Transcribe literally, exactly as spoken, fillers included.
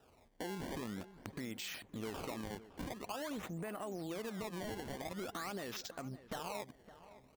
ocean beach this summer. I've always been a little bit negative, I'll be honest, about